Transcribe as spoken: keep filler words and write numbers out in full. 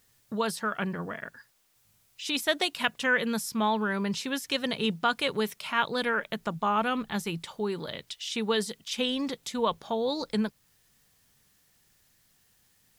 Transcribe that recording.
was her underwear. She said they kept her in the small room and she was given a bucket with cat litter at the bottom as a toilet. She was chained to a pole in the